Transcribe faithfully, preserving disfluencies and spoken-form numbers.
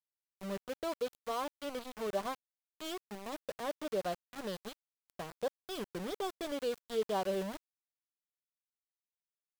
मुझे तो विश्वास ही नहीं हो रहा कि इस मुक्त अर्थव्यवस्था में भी स्टार्टअप में इतने पैसे निवेश किए जा रहे हैं।